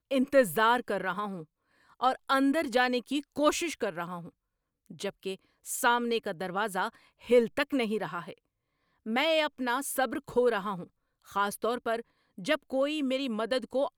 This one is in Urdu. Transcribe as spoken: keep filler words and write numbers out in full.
انتظار کر رہا ہوں اور اندر جانے کی کوشش کر رہا ہوں جب کہ سامنے کا دروازہ ہل تک نہیں رہا ہے۔ میں اپنا صبر کھو رہا ہوں، خاص طور پر جب کوئی میری مدد کو